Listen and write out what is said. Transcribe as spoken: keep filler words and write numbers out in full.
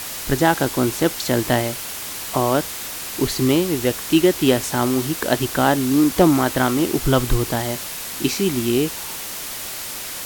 प्रजा का कॉन्सेप्ट चलता है और उसमें व्यक्तिगत या सामूहिक अधिकार न्यूनतम मात्रा में उपलब्ध होता है। इसीलिए